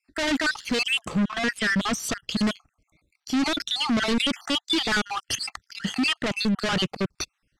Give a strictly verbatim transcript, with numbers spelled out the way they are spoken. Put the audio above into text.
एकपल्ट फेरि घुम्न जान सकिनँ किनकि मैले त्यति लामो ट्रिप कहिले पनि गरेको थिएँ।